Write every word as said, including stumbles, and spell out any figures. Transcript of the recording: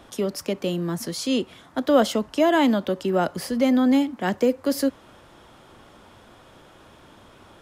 気をつけていますし、あとは食器洗いの時は薄手のねラテックス